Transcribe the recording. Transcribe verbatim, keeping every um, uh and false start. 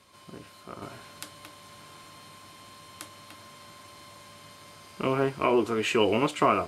Okay, oh, it looks like a short one. Let's try that.